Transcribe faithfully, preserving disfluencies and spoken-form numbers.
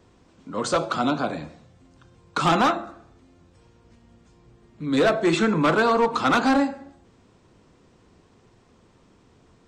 Doctor साहब खाना खा रहे हैं। खाना? मेरा पेशेंट मर रहा है और वो खाना खा रहे हैं?